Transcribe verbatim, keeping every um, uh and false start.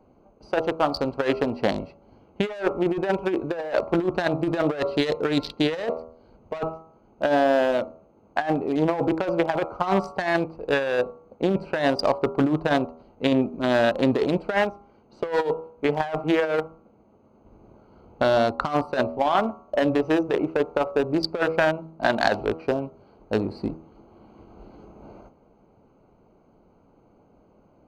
such a concentration change. Here we didn't, re the pollutant didn't reach, reach yet, but, uh, and you know, because we have a constant uh, entrance of the pollutant in, uh, in the entrance, so we have here uh, constant one, and this is the effect of the dispersion and advection, as you see.